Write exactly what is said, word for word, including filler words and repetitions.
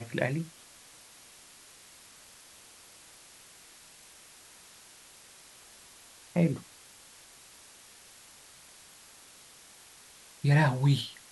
في الأهلي؟ حلو. يا لهوي.